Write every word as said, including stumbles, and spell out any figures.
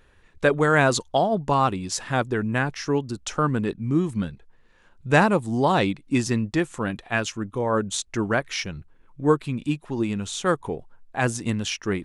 that whereas all bodies have their natural determinate movement, that of light is indifferent as regards direction, working equally in a circle as in a straight